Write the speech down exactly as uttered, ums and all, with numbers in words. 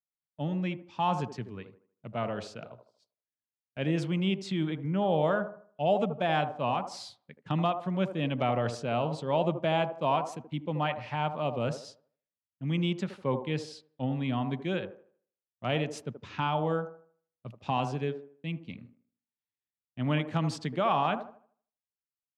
only positively about ourselves. That is, we need to ignore all the bad thoughts that come up from within about ourselves, or all the bad thoughts that people might have of us, and we need to focus only on the good, right? It's the power of positive thinking. And when it comes to God,